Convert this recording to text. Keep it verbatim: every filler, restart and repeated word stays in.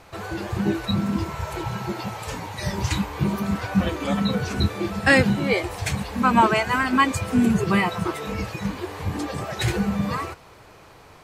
เอ้ยพี่มามาแว้นแล้วมันมันจะบ่อยอะ